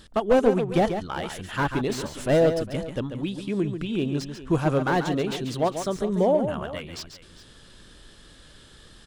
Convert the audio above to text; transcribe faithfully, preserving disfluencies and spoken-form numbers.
But whether we get life and happiness or fail to get them, we human beings who have imaginations want something more nowadays.